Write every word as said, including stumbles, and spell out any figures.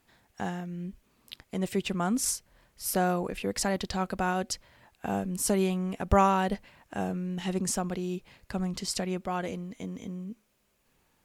um, in the future months. So if you're excited to talk about um, studying abroad, um, having somebody coming to study abroad in, in, in